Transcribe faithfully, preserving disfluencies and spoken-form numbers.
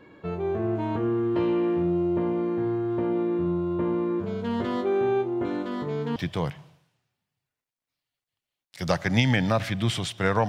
Că dacă nimeni n-ar fi dus-o spre Roma,